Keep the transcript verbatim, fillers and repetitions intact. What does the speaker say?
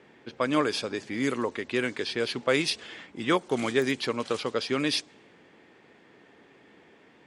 españoles a decidir lo que quieren que sea su país, y yo, como ya he dicho en otras ocasiones,